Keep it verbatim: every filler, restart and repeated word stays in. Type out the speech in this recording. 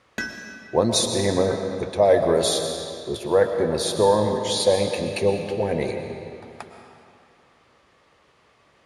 One steamer, the Tigris, was wrecked in a storm which sank and killed twenty.